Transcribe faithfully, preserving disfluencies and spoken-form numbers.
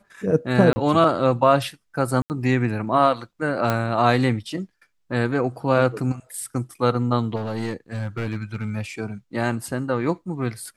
Ya E, tabii ki. Ona e, bağışıklık kazandım diyebilirim. Ağırlıklı e, ailem için e, ve okul hayatımın sıkıntılarından dolayı e, böyle bir durum yaşıyorum. Yani sende yok mu böyle